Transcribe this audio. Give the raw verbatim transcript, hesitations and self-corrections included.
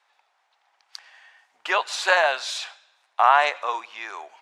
Guilt says, I owe you.